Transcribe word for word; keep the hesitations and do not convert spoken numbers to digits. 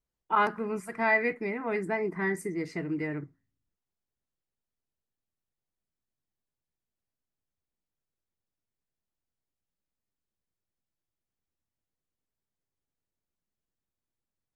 Aklımızı kaybetmeyelim. O yüzden internetsiz yaşarım diyorum.